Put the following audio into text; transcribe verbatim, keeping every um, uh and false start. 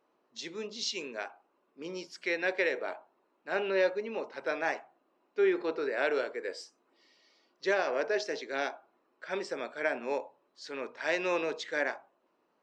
自分自身が身につけなければ何の役にも立たないということであるわけです。じゃあ私たちが神様からのその滞納の力、